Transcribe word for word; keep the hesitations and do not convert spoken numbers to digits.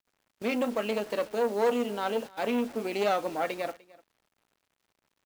மீண்டும் பள்ளிகள் திறப்பு ஓரிரு நாளில் அறிவிப்பு வெளியாகும் அப்படிங்கிற